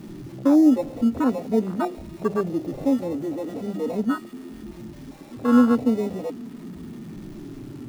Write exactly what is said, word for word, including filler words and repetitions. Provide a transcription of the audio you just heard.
Et la sculpture est réalisée se pose des questions des origines de la vie. Pour nous essayer de